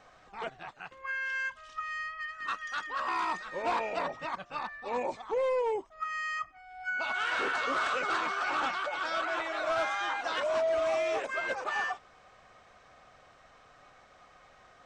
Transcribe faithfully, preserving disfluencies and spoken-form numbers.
oh. Oh. How many roasted ducks did you eat?